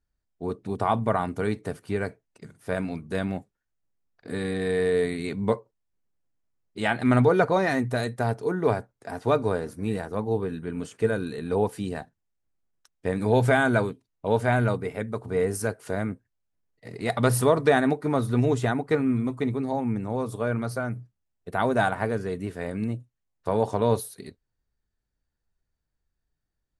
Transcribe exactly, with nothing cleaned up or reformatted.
وت- وتعبر عن طريقة تفكيرك، فاهم، قدامه. إيه ب... يعني ما انا بقول لك، اه يعني انت انت هتقول له، هت... هتواجهه يا زميلي، هتواجهه بال... بالمشكلة اللي هو فيها. فاهم، وهو فعلا لو هو فعلا لو بيحبك وبيعزك، فاهم. يا- بس برضه يعني ممكن ما اظلمهوش، يعني ممكن ممكن يكون هو من هو صغير مثلا اتعود على حاجة زي دي، فاهمني. فهو خلاص.